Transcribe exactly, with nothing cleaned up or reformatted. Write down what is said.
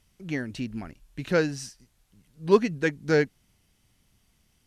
guaranteed money because look at the the